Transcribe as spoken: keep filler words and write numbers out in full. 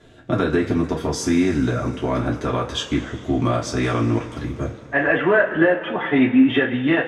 ماذا لديك من تفاصيل أنطوان؟ هل ترى تشكيل حكومة سيرى النور قريبا؟ الأجواء لا توحي بإيجابيات